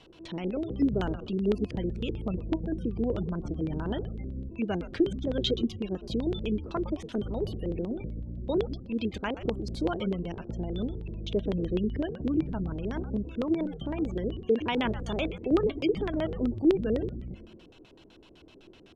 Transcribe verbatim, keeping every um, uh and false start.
Teilung über die Musikalität von Puppe, Figur und Material, über künstlerische Inspiration im Kontext von Ausbildung und wie die drei ProfessorInnen der Abteilung, Stefanie Rinke, Julika Meyer und Florian Feisel, in einer Zeit ohne Internet und Google